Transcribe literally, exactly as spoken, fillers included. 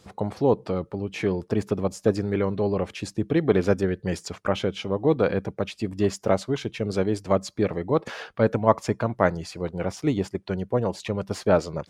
Комфлот э, получил триста двадцать один миллион долларов чистой прибыли за девять месяцев прошедшего года. Это почти в десять раз выше, чем за весь двадцать первый год. Поэтому акции компании сегодня росли. Если кто не понял, с чем это связано.